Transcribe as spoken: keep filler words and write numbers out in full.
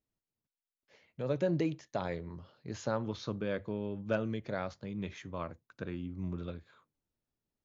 No tak ten date time je sám o sobě jako velmi krásný nešvar, který v modelech